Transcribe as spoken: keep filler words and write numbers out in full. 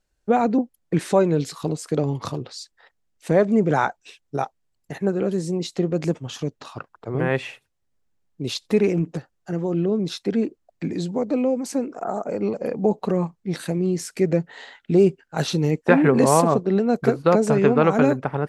بعده الفاينلز، خلاص كده وهنخلص. فيا ابني بالعقل، لا، احنا دلوقتي عايزين نشتري بدلة مشروع التخرج، تمام؟ ماشي. نشتري امتى؟ انا بقول لهم نشتري الاسبوع ده، اللي هو مثلا آه، ال- بكره الخميس كده. ليه؟ عشان هيكون تحلو لسه اه. فاضل لنا ك- بالظبط، كذا يوم هتفضلوا في على الامتحانات